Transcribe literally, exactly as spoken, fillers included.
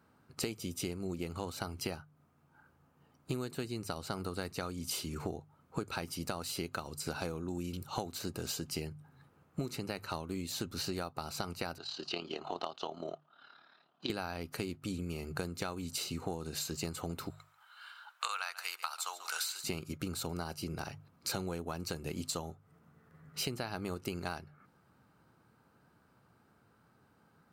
这一集节目延后上架，因为最近早上都在交易期货，会排挤到写稿子还有录音后制的时间。目前在考虑是不是要把上架的时间延后到周末，一来可以避免跟交易期货的时间冲突，二来可以把周五的时间一并收纳进来，成为完整的一周。现在还没有定案。